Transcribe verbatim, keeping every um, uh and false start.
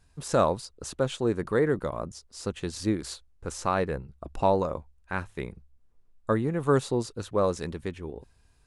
themselves, especially the greater gods, such as Zeus, Poseidon, Apollo, Athene, are universals as well as individual.